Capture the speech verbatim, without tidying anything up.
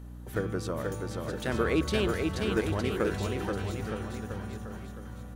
Fair Bazaar, September eighteenth to the twenty-first.